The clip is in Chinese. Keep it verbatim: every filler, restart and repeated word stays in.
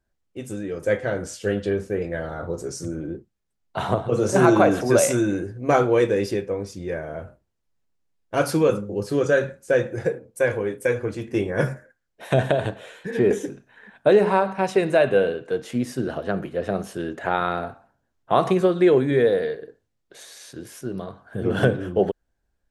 一直有在看《Stranger Things》啊，或者是啊，或者是它快出就了耶。是漫威的一些东西啊。啊，出了我出了再再再回再回去订啊。确实，而且它它现在的的趋势好像比较像是它，好像听说六月十四吗？嗯嗯嗯，